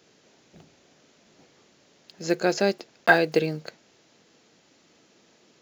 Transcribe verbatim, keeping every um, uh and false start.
заказать айдринк